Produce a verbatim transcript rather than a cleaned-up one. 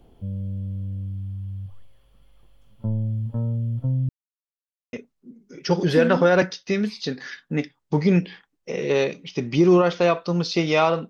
Çok Hı üzerine hı. koyarak gittiğimiz için hani bugün e, işte bir uğraşla yaptığımız şey yarın